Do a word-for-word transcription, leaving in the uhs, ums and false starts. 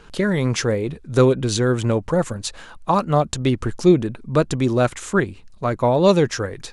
Carrying trade, though it deserves no preference, ought not to be precluded, but to be left free, like all other trades.